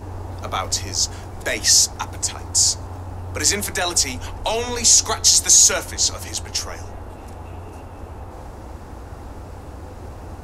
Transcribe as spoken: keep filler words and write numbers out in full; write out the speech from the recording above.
about his base appetites. But his infidelity only scratches the surface of his betrayal.